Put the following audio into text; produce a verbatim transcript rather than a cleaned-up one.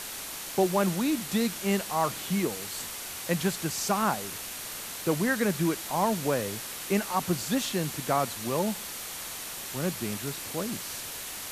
But when we dig in our heels and just decide that we're going to do it our way in opposition to God's will, we're in a dangerous place.